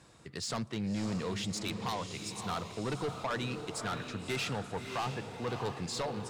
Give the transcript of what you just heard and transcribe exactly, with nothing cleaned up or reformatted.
is something new in ocean state politics. It's not a political party. It's not a traditional for-profit political consultant.